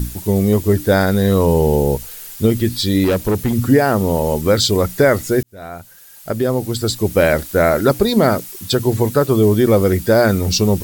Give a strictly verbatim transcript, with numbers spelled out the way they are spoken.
con un mio coetaneo, noi che ci appropinquiamo verso la terza età, abbiamo questa scoperta. La prima ci ha confortato, devo dire la verità, non sono